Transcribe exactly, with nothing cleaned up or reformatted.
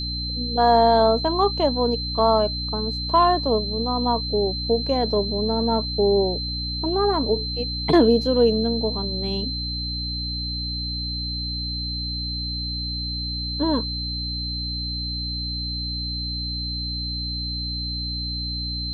근데 생각해보니까 약간 스타일도 무난하고, 보기에도 무난하고, 편안한 옷 위- 위주로 입는 것 같네. 응,